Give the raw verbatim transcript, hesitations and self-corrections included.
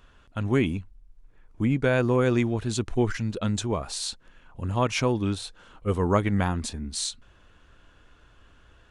And we, we bear loyally what is apportioned unto us, on hard shoulders over rugged mountains.